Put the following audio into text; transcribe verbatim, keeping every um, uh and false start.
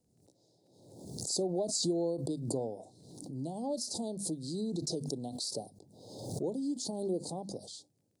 So what's your big goal? Now it's time for you to take the next step. What are you trying to accomplish?